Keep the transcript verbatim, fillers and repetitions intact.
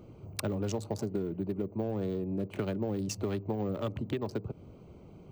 Alors l'Agence française de, de développement est naturellement et historiquement impliquée dans cette